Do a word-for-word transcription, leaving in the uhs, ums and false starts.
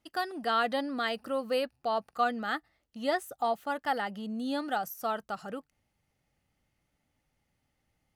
American garden microwave पपकर्नमा यस अफरका लागि नियम र सर्तहरू के हुन्?